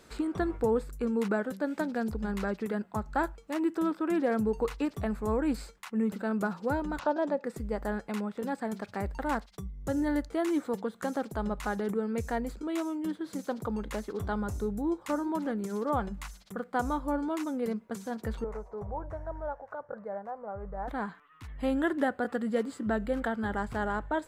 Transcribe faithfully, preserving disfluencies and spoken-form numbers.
Huffington Post, ilmu baru tentang gantungan baju dan otak yang ditelusuri dalam buku Eat and Flourish menunjukkan bahwa makanan dan kesejahteraan emosional saling terkait erat. Penelitian difokuskan terutama pada dua mekanisme yang menyusun sistem komunikasi utama tubuh, hormon dan neuron. Pertama, hormon mengirim pesan ke seluruh tubuh dengan melakukan perjalanan melalui darah. Hanger dapat terjadi sebagian karena rasa lapar